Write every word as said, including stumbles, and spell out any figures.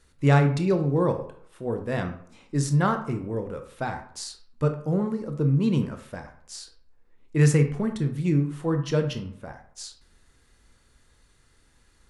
The ideal world, for them, is not a world of facts, but only of the meaning of facts. It is a point of view for judging facts.